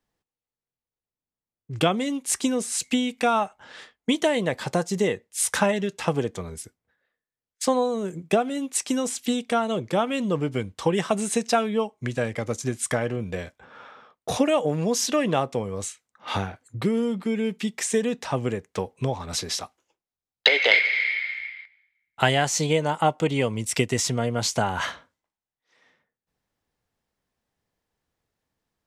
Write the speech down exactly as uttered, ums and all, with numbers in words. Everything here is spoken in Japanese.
画面付きのスピーカーみたいな形で使えるタブレットなんです。その画面付きのスピーカーの画面の部分取り外せちゃうよみたいな形で使えるんで、これは面白いなと思います。はい。Google Pixel タブレットの話でした。怪しげなアプリを見つけてしまいました。